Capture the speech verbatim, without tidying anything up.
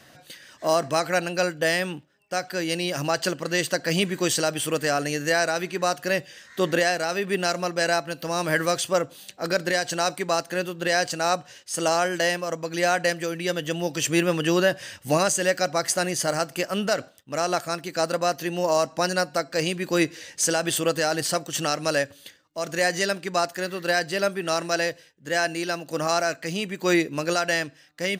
और भाखड़ा नंगल डैम तक यानी हिमाचल प्रदेश तक कहीं भी कोई सैलाबी सूरत हाल नहीं है। दरिया रावी की बात करें तो दरिया रावी भी नॉर्मल बह रहा है अपने तमाम हेडवर्क्स पर। अगर दरिया चनाब की बात करें तो दरिया चनाब सलाल डैम और बगलियार डैम जो इंडिया में जम्मू कश्मीर में मौजूद है, वहाँ से लेकर पाकिस्तानी सरहद के अंदर मराला खान की कादराबाद त्रिमो और पंजना तक कहीं भी कोई सैलाबी सूरत हाल है, सब कुछ नॉर्मल है। और दरिया जेलम की बात करें तो दरिया जेलम भी नॉर्मल है। दरिया नीलम कुन्हार और कहीं भी कोई मंगला डैम, कहीं